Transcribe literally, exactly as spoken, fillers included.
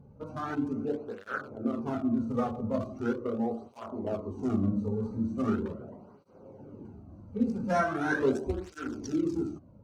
Time to get there. I'm not talking just about the bus trip, but I'm also talking about the sermon, so let's get started. Feast of Tabernacles pictures Jesus